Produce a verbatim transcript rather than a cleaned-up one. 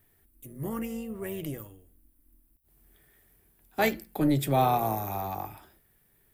Morning Radio。はい、こんにちは。